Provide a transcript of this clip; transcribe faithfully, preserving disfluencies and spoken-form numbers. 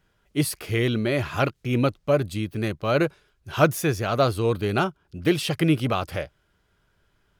اس کھیل میں ہر قیمت پر جیتنے پر حد سے زیادہ زور دینا دل شکنی کی بات ہے۔